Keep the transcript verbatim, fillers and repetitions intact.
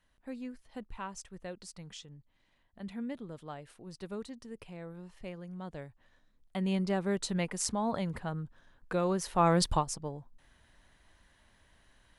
Her youth had passed without distinction, and her middle of life was devoted to the care of a failing mother, and the endeavour to make a small income go as far as possible.